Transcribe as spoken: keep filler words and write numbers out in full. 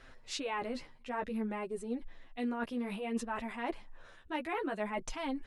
she added, dropping her magazine and locking her hands about her head. My grandmother had ten.